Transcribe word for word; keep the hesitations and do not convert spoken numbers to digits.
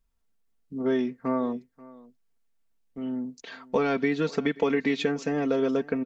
वही हाँ। हम्म। और अभी जो सभी पॉलिटिशियंस हैं अलग अलग